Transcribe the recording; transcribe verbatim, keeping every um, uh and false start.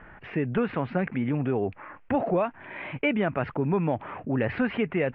c'est deux cent cinq millions d'euros. Pourquoi? Eh bien parce qu'au moment où la société a